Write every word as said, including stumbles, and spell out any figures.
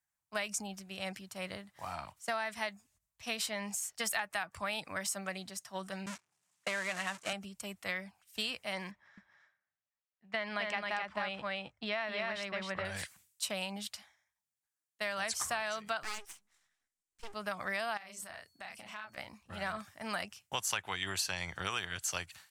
legs need to be amputated. Wow. So I've had patients just at that point where somebody just told them they were going to have to amputate their feet. And then like, then, at, like that, at point, that point, yeah, they yeah, wish they, they would have right. changed their That's lifestyle. Crazy. But like, people don't realize that that can happen, right. you know? And like... Well, it's like what you were saying earlier. It's like